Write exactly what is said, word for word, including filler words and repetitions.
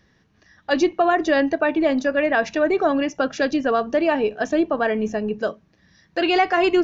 अजित पवार, जयंत पाटील यांच्याकडे राष्ट्रवादी काँग्रेस पक्षाची जबाबदारी आहे असंही पवारांनी सांगितलं. तर गेल्या काही दिवसांत